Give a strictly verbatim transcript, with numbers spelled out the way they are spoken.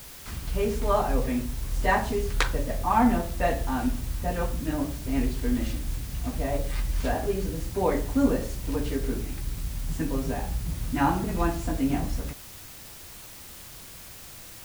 case law, I will bring statutes, that there are no fed, um, federal minimum standards for emissions. Okay? So that leaves this board clueless to what you're approving. Simple as that. Now I'm going to go on to something else. Okay?